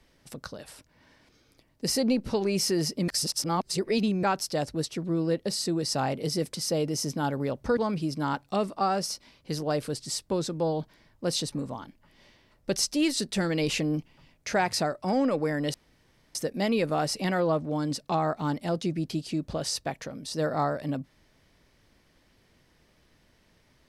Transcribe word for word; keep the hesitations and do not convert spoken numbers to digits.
off a cliff. The Sydney police's reading Scott's death was to rule it a suicide, as if to say this is not a real problem, he's not of us, his life was disposable, let's just move on. But Steve's determination tracks our own awareness that many of us and our loved ones are on L G B T Q plus spectrums. There are an